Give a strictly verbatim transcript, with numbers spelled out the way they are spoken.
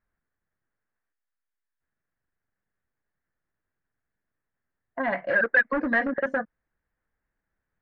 É, eu pergunto mesmo dessa.